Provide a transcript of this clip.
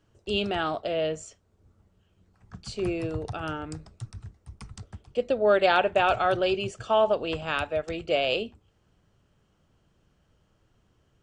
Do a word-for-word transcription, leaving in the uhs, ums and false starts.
email is to um, get the word out about our ladies' call that we have every day.